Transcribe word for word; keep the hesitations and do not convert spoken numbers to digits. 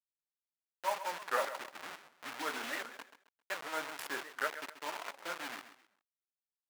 cent trente craft du bois de mer, quatre-vingt-dix-sept craft en fin de nuit.